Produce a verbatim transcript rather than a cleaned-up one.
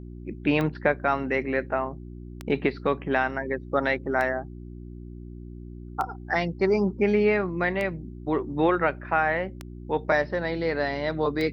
Teams का काम देख लेता हूँ, ये किसको खिलाना किसको नहीं खिलाया। एंकरिंग के लिए मैंने बो- बोल रखा है, वो पैसे नहीं ले रहे हैं, वो भी एक